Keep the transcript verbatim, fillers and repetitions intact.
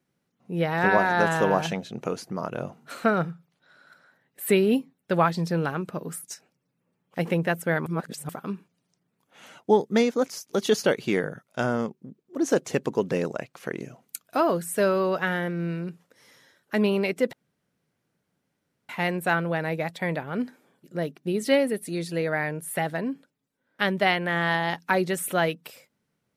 Yeah. The, that's the Washington Post motto. Huh. See? The Washington Lamppost. I think that's where I'm from. Well, Maeve, let's let's just start here. Uh, what is a typical day like for you? Oh, so, um, I mean, it depends on when I get turned on. Like these days, it's usually around seven. And then uh, I just like